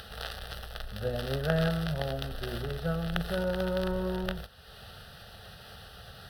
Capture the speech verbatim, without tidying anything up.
Then he ran home to his uncle.